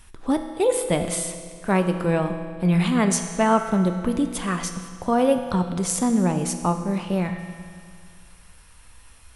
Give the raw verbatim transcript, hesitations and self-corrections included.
"What is this?" cried the girl, and her hands fell from the pretty task of coiling up the sunrise of her hair.